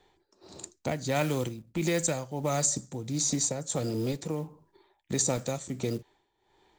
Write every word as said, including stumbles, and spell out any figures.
Ka jalo re ipiletsa go ba sepodisi sa Tshwane Metro le South African